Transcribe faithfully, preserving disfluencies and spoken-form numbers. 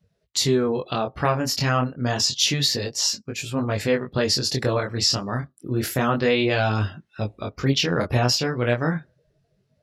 to uh, Provincetown, Massachusetts, which was one of my favorite places to go every summer. We found a, uh, a, a preacher, a pastor, whatever.